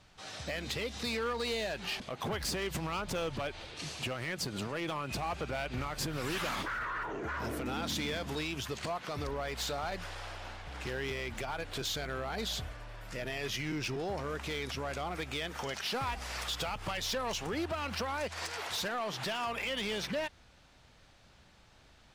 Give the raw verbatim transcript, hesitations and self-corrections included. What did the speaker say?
and take the early edge. A quick save from Ranta, but Johansson's right on top of that and knocks in the rebound. Afanasiev leaves the puck on the right side. Carrier got it to center ice. And as usual, Hurricanes right on it again. Quick shot. Stopped by Saros. Rebound try. Saros down in his net.